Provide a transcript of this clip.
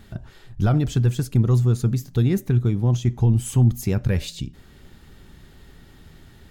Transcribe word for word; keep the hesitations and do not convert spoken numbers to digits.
Dla mnie przede wszystkim rozwój osobisty to nie jest tylko i wyłącznie konsumpcja treści.